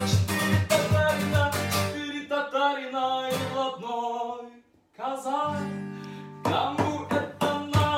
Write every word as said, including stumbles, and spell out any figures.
Четыре татарина, четыре татарина, и в одной казань. Кому